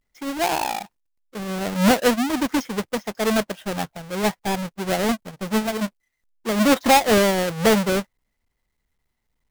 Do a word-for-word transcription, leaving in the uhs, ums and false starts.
sí va, eh, no, es muy difícil después sacar a una persona cuando ya está metida adentro. Entonces la, la industria eh, vende